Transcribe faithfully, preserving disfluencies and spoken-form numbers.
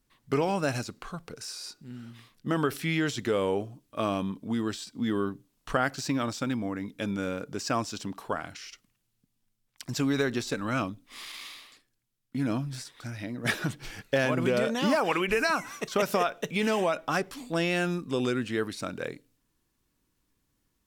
But all of that has a purpose. Mm. Remember, a few years ago, um, we were we were practicing on a Sunday morning, and the the sound system crashed. And so we were there just sitting around, you know, just kind of hanging around. And, what do we uh, do now? Yeah, what do we do now? So I thought, you know what? I plan the liturgy every Sunday.